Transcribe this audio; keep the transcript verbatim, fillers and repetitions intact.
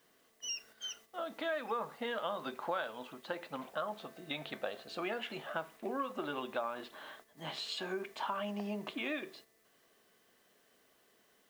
Okay, well, here are the quails. We've taken them out of the incubator. So we actually have four of the little guys, and they're so tiny and cute.